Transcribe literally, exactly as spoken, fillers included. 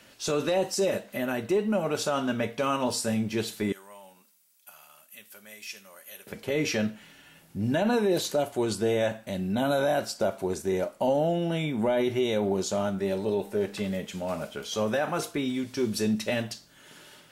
So that's it. And I did notice on the McDonald's thing, just for your own uh, information or edification, none of this stuff was there and none of that stuff was there. Only right here was on their little thirteen inch monitor. So that must be YouTube's intent